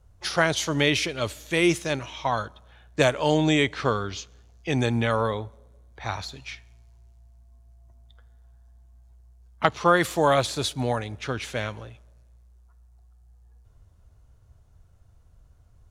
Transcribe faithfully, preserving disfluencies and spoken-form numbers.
transformation of faith and heart that only occurs in the narrow passage. I pray for us this morning, church family.